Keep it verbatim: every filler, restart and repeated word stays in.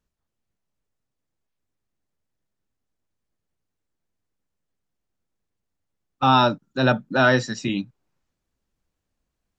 Ah, a, la, a ese sí.